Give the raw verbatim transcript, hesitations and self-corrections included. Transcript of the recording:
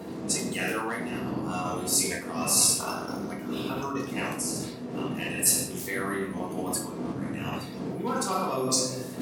together right now. Uh, we've seen across uh, like one hundred accounts, um, and it's very remarkable what's going on right now. We want to talk about